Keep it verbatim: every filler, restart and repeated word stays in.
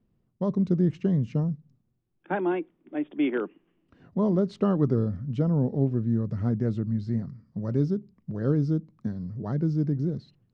Welcome to the Exchange, John. Hi, Mike. Nice to be here. Well, let's start with a general overview of the High Desert Museum. What is it? Where is it? And why does it exist?